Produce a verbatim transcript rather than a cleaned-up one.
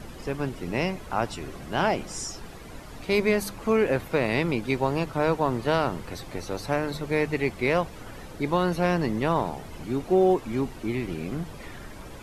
세븐틴의 아주 나이스. 케이비에스 쿨 에프엠 이기광의 가요광장 계속해서 사연 소개해드릴게요. 이번 사연은요 육오육일 님